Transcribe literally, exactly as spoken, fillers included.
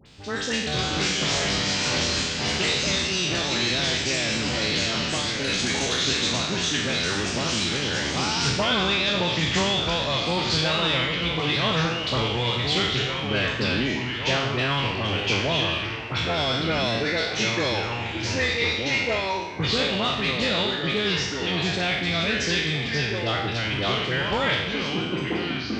First thing to K N E W nine ten A M Fox two four six Mister Bender with Bobby Bear. Finally, animal control uh, folks in L A are looking for the owner of a boa constrictor that uh, jumped down on a chihuahua. Oh no, they got Chico. Sneaky Chico. They said will not be killed because it was just acting on instinct and the doctor's having dog care for it.